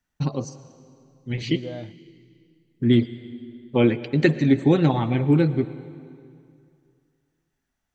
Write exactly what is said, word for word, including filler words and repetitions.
أصلا. ليه ماشي. بقى؟ ليه؟ بقول لك انت التليفون لو عمله لك